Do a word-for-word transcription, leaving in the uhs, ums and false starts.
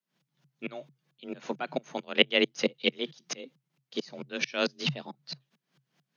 Non, il ne faut pas confondre l'égalité et l'équité, qui sont deux choses différentes.